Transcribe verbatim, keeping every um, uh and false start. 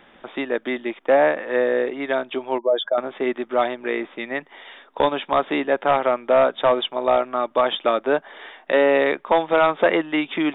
ile birlikte e, İran Cumhurbaşkanı Seyyid İbrahim Reisi'nin konuşması ile Tahran'da çalışmalarına başladı. E, konferansa elli iki ülke